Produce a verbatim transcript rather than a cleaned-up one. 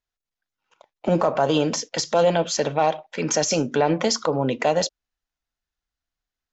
Un cop a dins, es poden observar fins a cinc plantes comunicades per un pati.